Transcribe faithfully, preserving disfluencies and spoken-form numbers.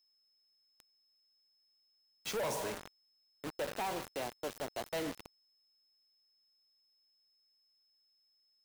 شو قصدي؟ انت بتعرف يا فرصة افندي